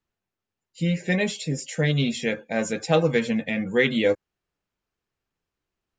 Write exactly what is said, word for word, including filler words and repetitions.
He finished his traineeship as a television and radio